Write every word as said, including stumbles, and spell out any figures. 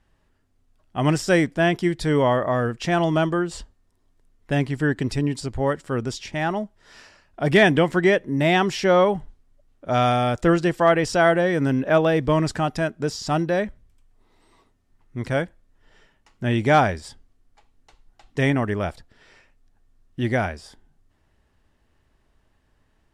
I want to say thank you to our, our channel members. Thank you for your continued support for this channel. Again, don't forget NAMM show uh, Thursday, Friday, Saturday, and then L A bonus content this Sunday. Okay. Now, you guys, Dane already left. You guys,